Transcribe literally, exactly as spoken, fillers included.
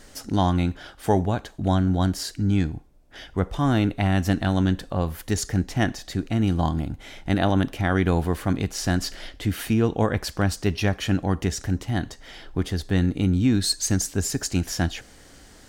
longing for what one once knew. Rapine adds an element of discontent to any longing, an element carried over from its sense to feel or express dejection or discontent, which has been in use since the sixteenth century.